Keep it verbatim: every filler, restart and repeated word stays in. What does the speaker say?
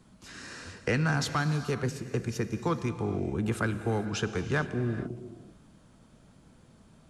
Ένα σπάνιο και επιθετικό τύπου εγκεφαλικό όγκου σε παιδιά που